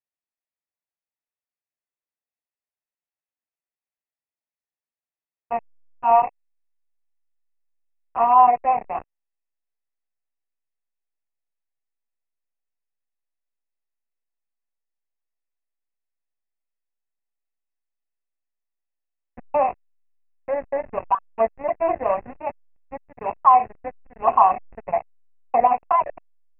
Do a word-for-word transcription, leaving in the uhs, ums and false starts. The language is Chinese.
哦哦，这样的。对，就是这种吧。我觉得这种就是就是有好的，就是有好事的。本来看